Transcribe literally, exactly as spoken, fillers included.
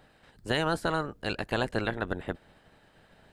زي مثلا الاكلات اللي احنا بنحب